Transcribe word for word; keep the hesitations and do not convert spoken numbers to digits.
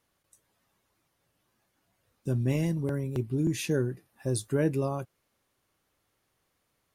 The man wearing a blue shirt has dreadlocks